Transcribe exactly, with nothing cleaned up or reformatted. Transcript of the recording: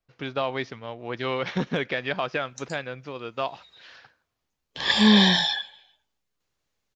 不知道为什么我就感觉好像不太能做得到。